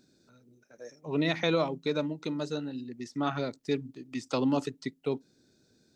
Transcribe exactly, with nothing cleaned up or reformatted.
اغنيه حلوه او كده، ممكن مثلا اللي بيسمعها كتير بيستخدموها في التيك توك.